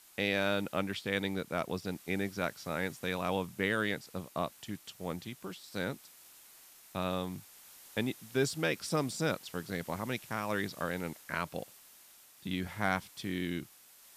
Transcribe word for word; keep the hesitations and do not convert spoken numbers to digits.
and understanding that that was an inexact science, they allow a variance of up to twenty percent. Um, and this makes some sense. For example, how many calories are in an apple? Do you have to